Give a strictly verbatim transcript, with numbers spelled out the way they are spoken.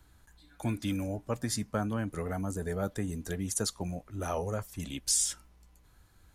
Continuó participando en programas de debate y entrevistas como "La Hora Phillips".